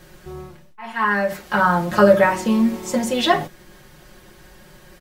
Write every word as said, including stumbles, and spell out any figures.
I have um, color grasping synesthesia.